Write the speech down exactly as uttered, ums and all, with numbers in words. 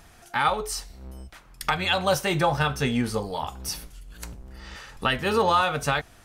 out. I mean, unless they don't have to use a lot. Like, there's a lot of attack.